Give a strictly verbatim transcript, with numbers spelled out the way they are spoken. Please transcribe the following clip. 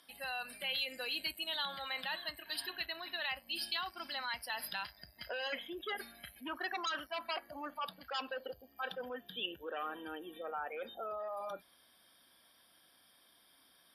Că te-ai îndoit de tine la un moment dat, pentru că știu că de multe ori artiștii au problema aceasta. Uh, sincer, eu cred că m-a ajutat foarte mult faptul că am petrecut foarte mult singură în izolare. Uh,